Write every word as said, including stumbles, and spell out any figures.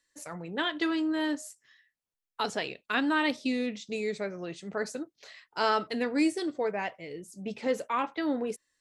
Are we not doing this? I'll tell you, I'm not a huge New Year's resolution person. Um, and the reason for that is because often when we